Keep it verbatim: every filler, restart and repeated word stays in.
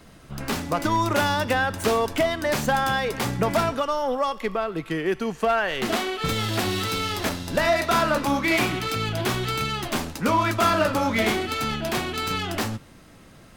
Ma tu ragazzo che ne sai, non valgono un rock i balli che tu fai. Lei balla il boogie, lui balla il boogie.